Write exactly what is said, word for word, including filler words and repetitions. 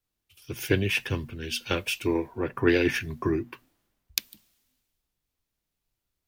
The Finnish company's Outdoor Recreation Group.